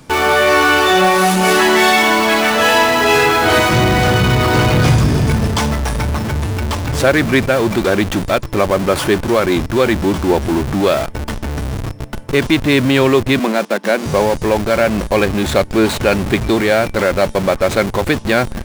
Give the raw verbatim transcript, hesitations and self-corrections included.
Sari berita untuk hari Jumat delapan belas Februari dua ribu dua puluh dua. Epidemiologi mengatakan bahwa pelonggaran oleh New South Wales dan Victoria terhadap pembatasan COVID-nya